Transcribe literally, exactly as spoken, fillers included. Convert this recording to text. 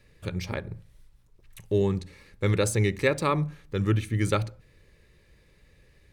entscheiden. Und wenn wir das dann geklärt haben, dann würde ich, wie gesagt,